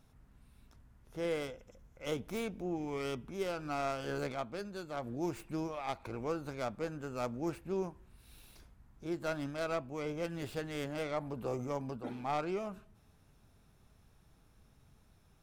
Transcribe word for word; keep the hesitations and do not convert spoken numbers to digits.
Και εκεί που πήγαινα δεκαπέντε Αυγούστου, ακριβώς δεκαπέντε Αυγούστου, ήταν η μέρα που γέννησε η γυναίκα μου το γιο μου τον Μάριο.